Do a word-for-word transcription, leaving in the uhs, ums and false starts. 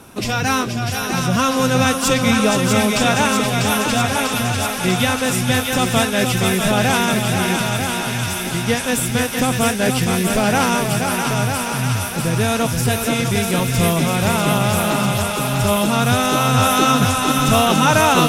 کرم از همون بچگی یاد نوکرم میگم اسم تا فلک میپرم میگه اسم تا فلک میپرم بده رخصتی بیام تا حرم تا حرم تا حرم